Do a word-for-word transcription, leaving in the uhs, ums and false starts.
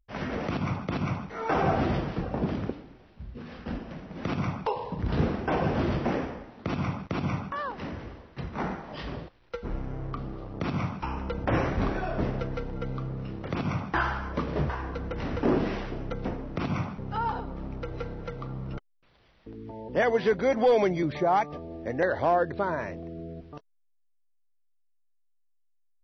That was a good woman you shot, and they're hard to find.